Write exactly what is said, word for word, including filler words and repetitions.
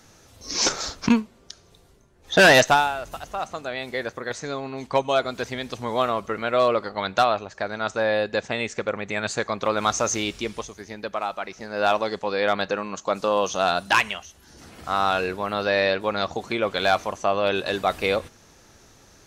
Sí, está, está, está bastante bien, Gates, porque ha sido un, un combo de acontecimientos muy bueno. Primero, lo que comentabas, las cadenas de, de Fénix que permitían ese control de masas y tiempo suficiente para la aparición de Dardo que pudiera meter unos cuantos uh, daños al bueno de, el bueno de Juji, lo que le ha forzado el, el vaqueo.